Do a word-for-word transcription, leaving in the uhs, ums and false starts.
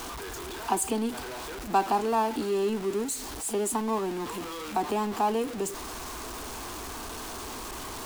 Azkenik, bakarlariei buruz zer esango genuke, batean kale,